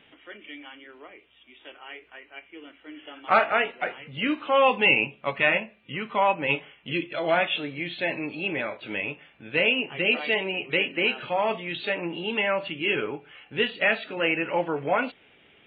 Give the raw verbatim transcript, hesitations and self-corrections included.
infringing on your rights. You said, I, I, I feel infringed on my I, rights. I, I, you called me, okay? You called me. You, oh, actually, you sent an email to me. They I they sent me, they, they called you, sent an email to you. This escalated over one